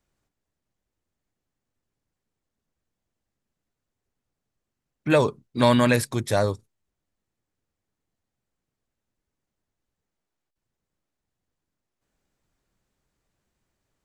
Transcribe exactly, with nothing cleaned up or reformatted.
Lo- no, no la he escuchado.